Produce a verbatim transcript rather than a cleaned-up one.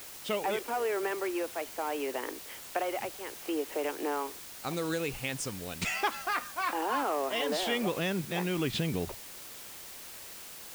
So I would probably remember you if I saw you then, but I, I can't see you, so I don't know. I'm the really handsome one. Oh, and hello. single, and, and newly single.